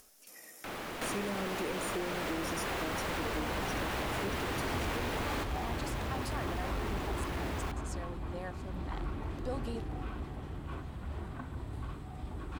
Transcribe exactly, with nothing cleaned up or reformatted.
Sina haben die empfohlene Dosis Paracetamol als eine Verpflichtung zugestimmt. Uh, just, I'm sorry, but I don't think that's necessarily there for men. Bill Gates.